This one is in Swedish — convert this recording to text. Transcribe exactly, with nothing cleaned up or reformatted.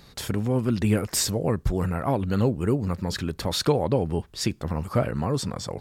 För då var väl det ett svar på den här allmänna oron att man skulle ta skada av att sitta framför skärmar och sådana saker.